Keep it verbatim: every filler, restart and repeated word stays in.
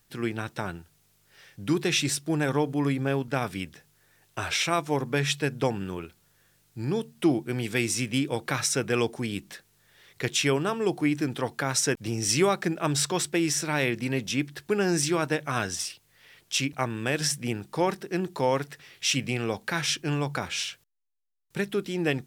lui Natan: du-te și spune robului meu David, așa vorbește Domnul, nu tu îmi vei zidi o casă de locuit, căci eu n-am locuit într-o casă din ziua când am scos pe Israel din Egipt până în ziua de azi, ci am mers din cort în cort și din locaș în locaș. Pretutindeni